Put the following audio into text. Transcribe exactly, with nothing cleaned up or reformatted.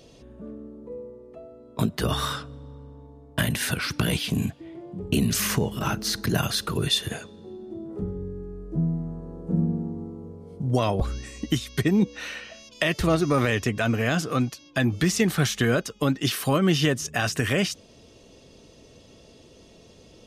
Und doch ein Versprechen in Vorratsglasgröße. Wow, ich bin etwas überwältigt, Andreas, und ein bisschen verstört. Und ich freue mich jetzt erst recht,